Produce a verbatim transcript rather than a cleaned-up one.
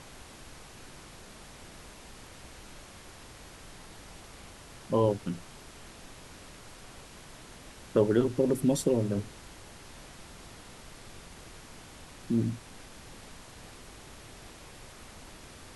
اه. طب ليه شغل في مصر ولا إيه؟ مم.